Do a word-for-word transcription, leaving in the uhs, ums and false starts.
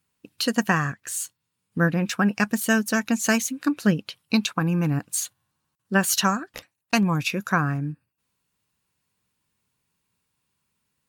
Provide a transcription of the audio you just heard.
To the facts. Murder in twenty episodes are concise and complete in twenty minutes. Less talk and more true crime.